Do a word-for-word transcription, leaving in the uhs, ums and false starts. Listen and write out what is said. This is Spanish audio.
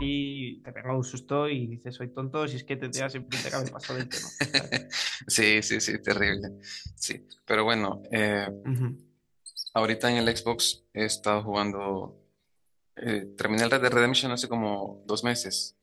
y te pega un susto y dices, soy tonto, si es que tendría siempre que haber pasado el tema. Sí, sí, sí, terrible. Sí, pero bueno, eh, uh-huh. ahorita en el Xbox he estado jugando, eh, terminé el Red Dead Redemption hace como dos meses